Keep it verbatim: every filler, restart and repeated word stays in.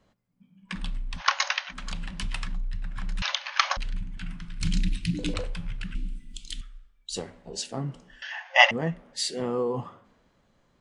Sorry, that was fun. Anyway, so